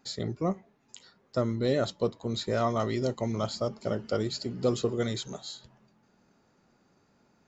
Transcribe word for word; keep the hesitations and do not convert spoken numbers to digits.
simple, també es pot considerar la vida com l'estat característic dels organismes.